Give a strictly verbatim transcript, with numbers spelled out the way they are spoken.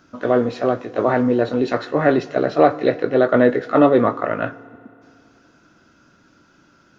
valmis salatite vahel, milles on lisaks rohelistele salatilehtedele ka näiteks kana või makarone.